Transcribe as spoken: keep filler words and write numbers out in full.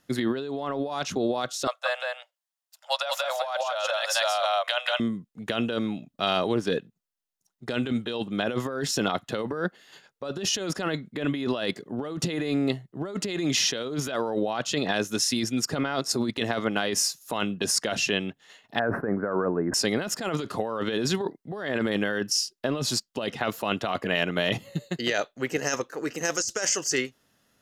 If you really want to watch, we'll watch something. We'll definitely, we'll definitely watch, watch uh, the next uh, Gundam. Gundam, uh, what is it? Gundam Build Metaverse in October. But this show is kind of going to be like rotating, rotating shows that we're watching as the seasons come out, so we can have a nice, fun discussion as things are releasing. And that's kind of the core of it. Is we're, we're anime nerds, and let's just like have fun talking anime. Yeah, we can have a we can have a specialty.